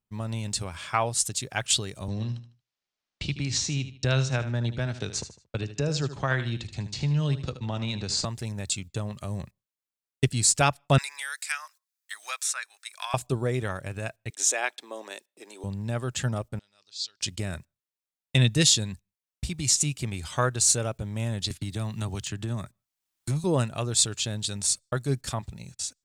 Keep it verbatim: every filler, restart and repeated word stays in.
money into a house that you actually own. P P C does have many benefits, but it does require you to continually put money into something that you don't own. If you stop funding your account, your website will be off the radar at that exact moment, and you will never turn up in another search again. In addition, P P C can be hard to set up and manage if you don't know what you're doing. Google and other search engines are good companies,